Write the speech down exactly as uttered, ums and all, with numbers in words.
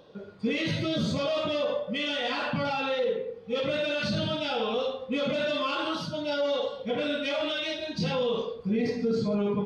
క్రీస్తు స్వరూపం మీలో ఏర్పడాలి. నువ్వు ఎప్పుడైతే రక్షణ పొందావో, నువ్వు ఎప్పుడైతే మానవ పొందావో, ఎప్పుడైతే దేవుని అంగీకరించావో, క్రీస్తు స్వరూపం